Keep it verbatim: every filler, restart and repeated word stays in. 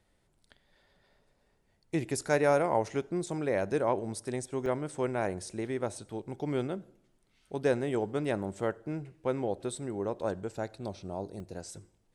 Yrkeskarriere avslutten som leder av omstillingsprogrammet for næringslivet i Vestre Toten kommune, og denne jobben gjennomførte den på en måte som gjorde at arbeidet fikk nasjonal interesse.